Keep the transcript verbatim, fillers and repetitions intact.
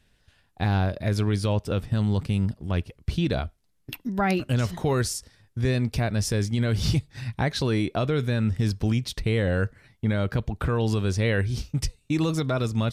uh, as a result of him looking like PETA. Right. And of course, then Katniss says, you know, he actually, other than his bleached hair, you know, a couple curls of his hair, he he looks about as much